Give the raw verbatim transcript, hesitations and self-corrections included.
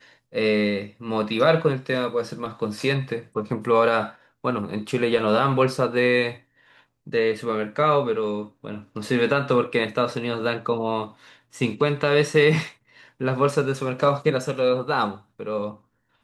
eh, motivar con el tema, puede ser más consciente. Por ejemplo, ahora, bueno, en Chile ya no dan bolsas de, de supermercado, pero bueno, no sirve tanto porque en Estados Unidos dan como cincuenta veces las bolsas de supermercados que nosotros damos, pero